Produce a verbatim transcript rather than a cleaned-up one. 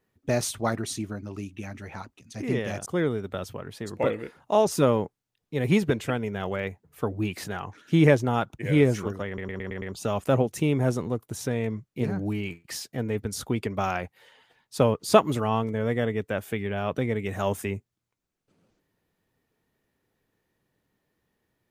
best wide receiver in the league, DeAndre Hopkins. I think yeah, that's clearly the best wide receiver. But also, you know, he's been trending that way for weeks now. He has not, yeah, he has looked like himself. That whole team hasn't looked the same in yeah. weeks, and they've been squeaking by. So something's wrong there. They got to get that figured out. They got to get healthy.